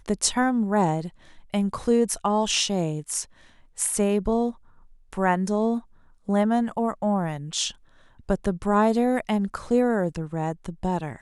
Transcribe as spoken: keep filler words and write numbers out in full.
The term red includes all shades: sable, brindle, lemon, or orange, but the brighter and clearer the red, the better.